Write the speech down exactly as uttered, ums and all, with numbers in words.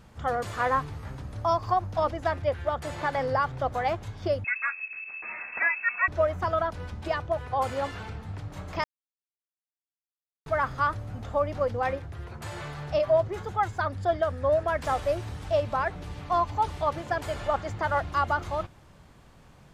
ঘৰৰ ভাড়া অসম অভিযান্ত্ৰিক প্ৰতিষ্ঠানে লাভ নকৰে সেই পৰিচালনাত ব্যাপক অনিয়ম পৰা হাত ধৰিবই নোৱাৰি এই অভিযোগৰ চাঞ্চল্য নৌমাৰ যাওঁতে এইবাৰ অসম অভিযান্ত্ৰিক প্ৰতিষ্ঠানৰ আবাসত